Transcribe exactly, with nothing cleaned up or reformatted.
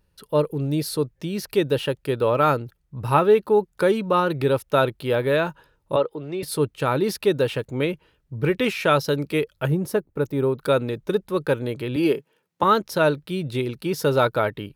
और उन्नीस सौ तीस के दशक के दौरान, भावे को कई बार गिरफ्तार किया गया और उन्नीस सौ चालीस के दशक में ब्रिटिश शासन के अहिंसक प्रतिरोध का नेतृत्व करने के लिए पाँच साल की जेल की सजा काटी।